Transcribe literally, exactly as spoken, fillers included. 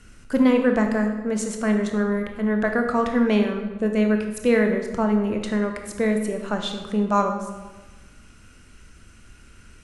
"Good night, Rebecca," Missus Flanders murmured, and Rebecca called her ma'am, though they were conspirators plotting the eternal conspiracy of hush and clean bottles.